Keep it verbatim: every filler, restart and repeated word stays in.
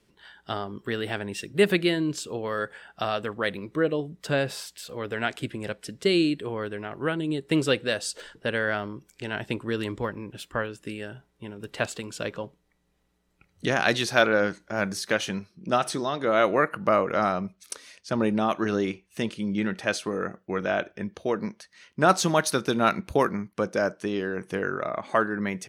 um, really have any significance, or uh, they're writing brittle tests, or they're not keeping it up to date, or they're not running it, things like this that are, um, you know, I think really important as part of the, uh, you know, the testing cycle. Yeah, I just had a, a discussion not too long ago at work about um, somebody not really thinking unit tests were, were that important. Not so much that they're not important, but that they're they're uh, harder to maintain